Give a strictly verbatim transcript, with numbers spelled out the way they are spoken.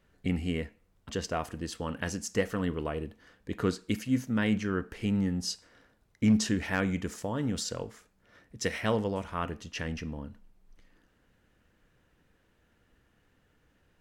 in here just after this one, as it's definitely related. Because if you've made your opinions into how you define yourself, it's a hell of a lot harder to change your mind.